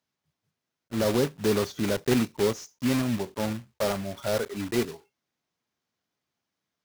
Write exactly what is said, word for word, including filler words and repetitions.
La web de los filatélicos tiene un botón para mojar el dedo.